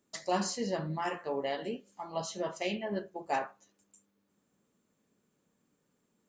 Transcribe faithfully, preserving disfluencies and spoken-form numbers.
les classes amb Marc Aureli amb la seva feina d'advocat.